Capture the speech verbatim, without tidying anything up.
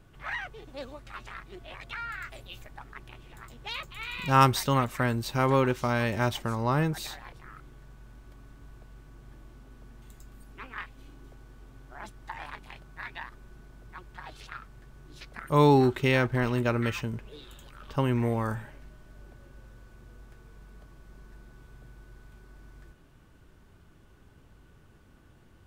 Nah, I'm still not friends. How about if I ask for an alliance? Oh, okay, I apparently got a mission. Tell me more.